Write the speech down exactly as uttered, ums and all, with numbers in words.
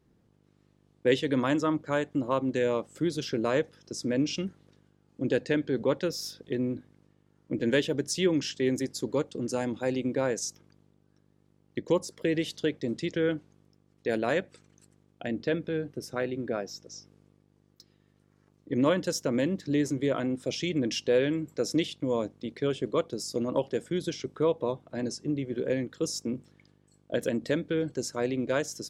Welche Gemeinsamkeiten haben der physische Leib des Menschen und der Tempel Gottes in, und in welcher Beziehung stehen sie zu Gott und seinem Heiligen Geist? Die Kurzpredigt trägt den Titel Der Leib, ein Tempel des Heiligen Geistes. Im Neuen Testament lesen wir an verschiedenen Stellen, dass nicht nur die Kirche Gottes, sondern auch der physische Körper eines individuellen Christen als ein Tempel des Heiligen Geistes